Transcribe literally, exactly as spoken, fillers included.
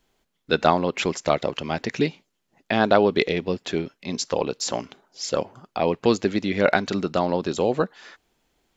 The download should start automatically, and I will be able to install it soon. So I will pause the video here until the download is over.